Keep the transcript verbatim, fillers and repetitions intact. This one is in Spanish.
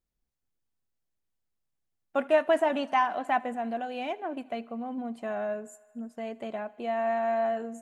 Porque pues ahorita, o sea, pensándolo bien, ahorita hay como muchas, no sé, terapias